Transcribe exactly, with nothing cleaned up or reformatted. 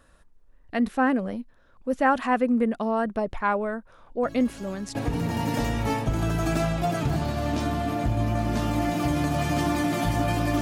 And finally, without having been awed by power or influenced